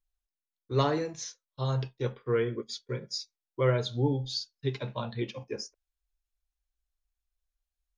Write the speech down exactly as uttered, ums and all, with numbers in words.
Lions hunt their prey with sprints, whereas wolves take advantage of their stealth.